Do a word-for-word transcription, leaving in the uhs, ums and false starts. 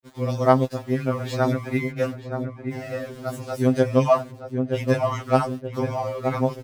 Colaboramos también con la crítica, la fundación del Nova, y de la verdad, como hablamos.